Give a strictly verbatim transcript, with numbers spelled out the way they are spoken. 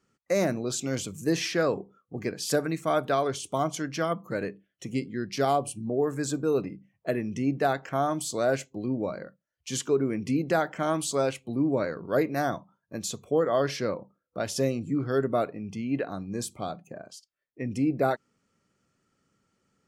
And listeners of this show will get a seventy-five dollars sponsored job credit to get your jobs more visibility at Indeed.com slash Blue Wire. Just go to Indeed.com slash Blue Wire right now and support our show by saying you heard about Indeed on this podcast. Indeed.